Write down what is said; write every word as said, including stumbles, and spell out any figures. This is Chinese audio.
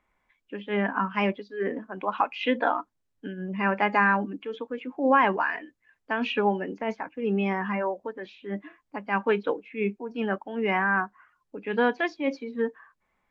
就是啊，还有就是很多好吃的，嗯，还有大家我们就是会去户外玩。当时我们在小区里面，还有或者是大家会走去附近的公园啊，我觉得这些其实